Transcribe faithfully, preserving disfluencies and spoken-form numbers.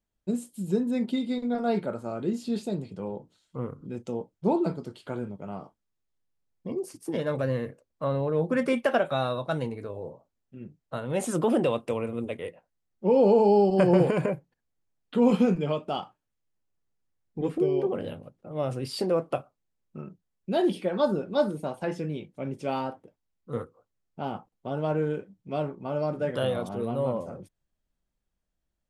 面接全然経験がないからさ、練習したいんだけど、うん。えっと、どんなこと聞かれるのかな。面接ね、なんかね、あの、俺遅れて行ったからかわかんないんだけど、うん。あの、面接ごふんで終わって、俺の分だけ。おーおーおーおーごふんで終わった。ごふんどころじゃなかった。まあ、そう、一瞬で終わった。うん。何聞かれまず、まずさ、最初に、こんにちはって。うん。あ、まるまる、まるまる大学の大学の